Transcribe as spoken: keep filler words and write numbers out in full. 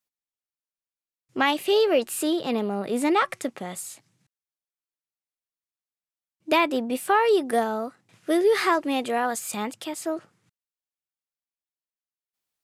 My favorite sea animal is an octopus. Daddy, before you go, will you help me draw a sandcastle?